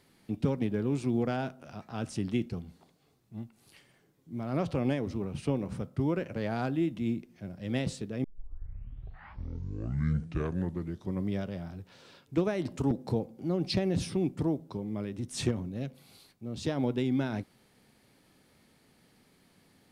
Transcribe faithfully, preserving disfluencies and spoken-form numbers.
dintorni dell'usura alzi il dito. Ma la nostra non è usura, sono fatture reali di, eh, emesse da all'interno dell'economia reale. Dov'è il trucco? Non c'è nessun trucco, maledizione, non siamo dei maghi.